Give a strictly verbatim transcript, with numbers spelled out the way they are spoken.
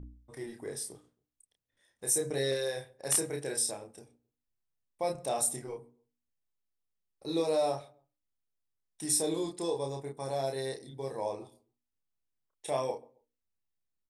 anche di questo. È sempre, è sempre interessante. Fantastico. Allora ti saluto, vado a preparare il bon roll. Ciao.